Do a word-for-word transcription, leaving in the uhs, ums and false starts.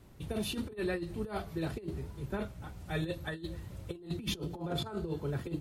estar siempre a la altura de la gente, estar al, al, en el piso, conversando con la gente.